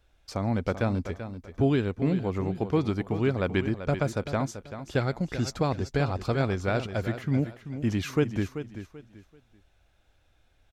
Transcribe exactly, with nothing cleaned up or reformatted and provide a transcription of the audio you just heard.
concernant les paternités. Pour y répondre, je vous propose de découvrir la B D Papa Sapiens, qui raconte l'histoire des pères à travers les âges avec humour et les chouettes défauts.